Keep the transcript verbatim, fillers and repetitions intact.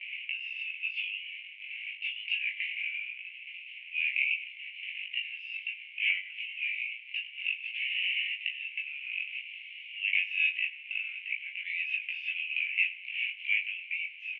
I think my previous episode, I am by no means